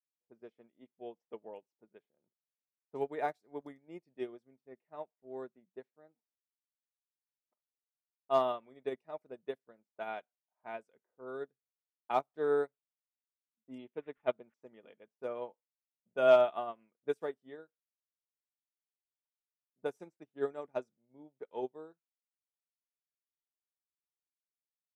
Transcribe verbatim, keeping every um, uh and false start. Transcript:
position equals the world's position. So what we actually what we need to do is we need to account for the difference. Um, we need to account for the difference that has occurred after the physics have been simulated. So the um, this right here, the since the hero node has moved over